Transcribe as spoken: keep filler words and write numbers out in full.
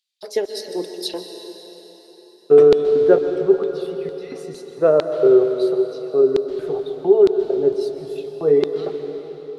Partir de cet entretien? Heu, tu as beaucoup de difficultés, c'est ce qui va, heu, ressortir, heu, le plus fortement, la la discussion et